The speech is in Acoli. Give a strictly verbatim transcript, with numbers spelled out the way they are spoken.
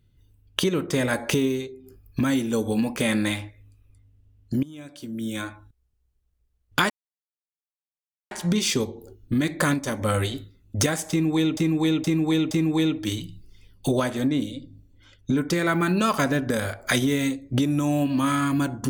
ki lutela ker ma i lobo mukene miya ki miya. Archbishop me Canterbury Justin Wilton Wilton Wilton Wilby owacho ni lutela manok adada aye ginom ma